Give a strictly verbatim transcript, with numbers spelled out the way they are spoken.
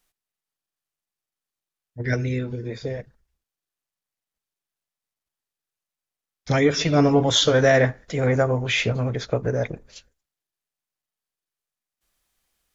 Gallipoli, sì. No, io il film non lo posso vedere, dico la verità proprio uscito, non riesco a vederlo.